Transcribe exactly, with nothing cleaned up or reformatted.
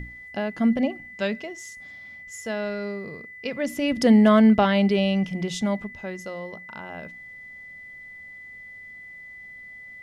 uh, company, Vocus. So it received a non-binding conditional proposal uh,